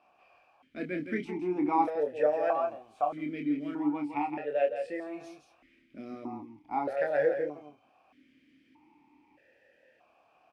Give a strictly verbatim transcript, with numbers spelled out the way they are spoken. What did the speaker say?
I've been preaching through the Gospel of John, and some of you may be wondering what's happened to that series. Um, I was kind of hoping